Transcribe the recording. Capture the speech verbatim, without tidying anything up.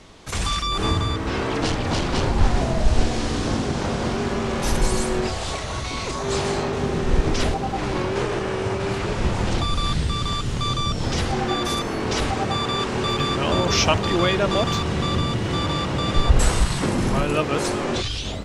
Shanty Raider mod. I love it.